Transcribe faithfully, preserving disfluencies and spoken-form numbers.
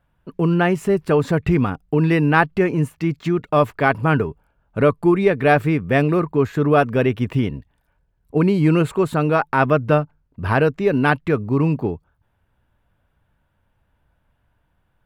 उन्नाइस सय चौसट्ठीमा उनले नाट्य इन्स्टिच्युट अफ काठमाडौँ र कोरियोग्राफी बेङ्गलोरको सुरुवात गरेकी थिइन्। उनी युनेस्कोसँग आबद्ध भारतीय नाट्य गुरुङको